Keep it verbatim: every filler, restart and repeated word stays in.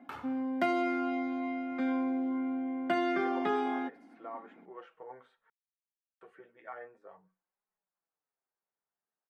Slawischen Ursprungs, so viel wie einsam.